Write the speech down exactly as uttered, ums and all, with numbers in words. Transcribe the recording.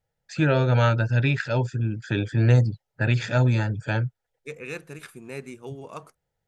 كتير أوي يا جماعة، ده تاريخ أوي في ال... في, ال... في النادي، تاريخ أوي يعني، فاهم. غير تاريخ في النادي، هو اكتر